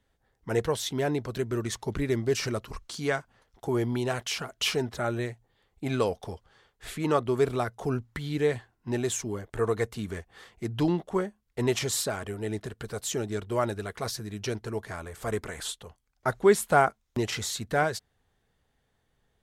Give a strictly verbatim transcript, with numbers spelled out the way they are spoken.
ma nei prossimi anni potrebbero riscoprire invece la Turchia come minaccia centrale in loco, fino a doverla colpire nelle sue prerogative, e dunque è necessario, nell'interpretazione di Erdogan e della classe dirigente locale, fare presto. A questa necessità